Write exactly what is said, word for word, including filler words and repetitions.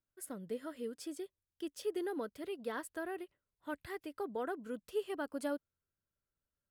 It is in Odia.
ସନ୍ଦେହ ହେଉଛି ଯେ କିଛି ଦିନ ମଧ୍ୟରେ ଗ୍ୟାସ୍ ଦରରେ ହଠାତ୍ ଏକ ବଡ଼ ବୃଦ୍ଧି ହେବାକୁ ଯାଉଛି।